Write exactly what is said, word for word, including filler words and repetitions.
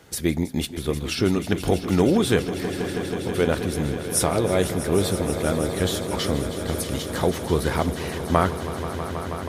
Deswegen nicht besonders schön. Und eine Prognose, ob wir nach diesen zahlreichen größeren und kleineren Crashs auch schon tatsächlich Kaufkurse haben, mag